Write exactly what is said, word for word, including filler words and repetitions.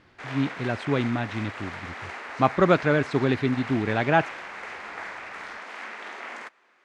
e la sua immagine pubblica, ma proprio attraverso quelle fenditure la grazia